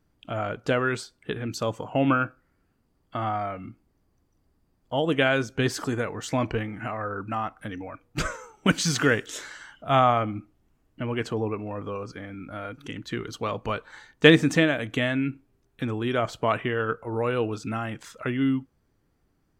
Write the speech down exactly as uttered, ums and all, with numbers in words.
Uh, Devers hit himself a homer. Um, all the guys basically that were slumping are not anymore, which is great. Um, and we'll get to a little bit more of those in uh, game two as well. But Denny Santana again in the leadoff spot here. Arroyo was ninth. Are you